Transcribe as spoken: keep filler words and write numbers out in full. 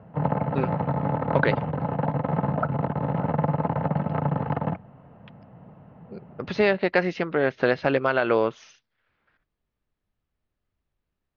Mm, ok. Pues sí, es que casi siempre se le sale mal a los